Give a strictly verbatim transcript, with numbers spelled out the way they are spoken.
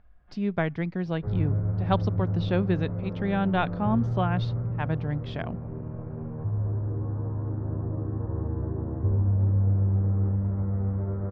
to you by drinkers like you. To help support the show, visit patreon.com slash have a drink show.